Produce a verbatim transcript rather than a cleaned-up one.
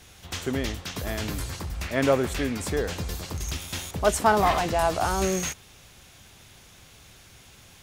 to me and, and other students here. What's fun about my job? Um,